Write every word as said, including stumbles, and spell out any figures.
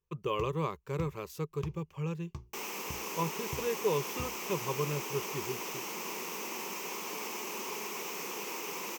ଦଳର ଆକାର ହ୍ରାସ କରିବା ଫଳରେ ଅଫିସରେ ଏକ ଅସୁରକ୍ଷା ଭାବନା ସୃଷ୍ଟି ହୋଇଛି।